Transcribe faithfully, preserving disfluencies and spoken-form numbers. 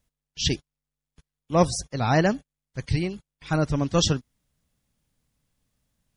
شيء. لفظ العالم فاكرين يوحنا ثمانية عشر